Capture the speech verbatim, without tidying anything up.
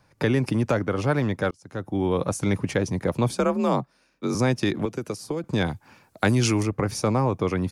Коленки не так дрожали, мне кажется, как у остальных участников. Но все равно, знаете, вот эта сотня, они же уже профессионалы тоже, они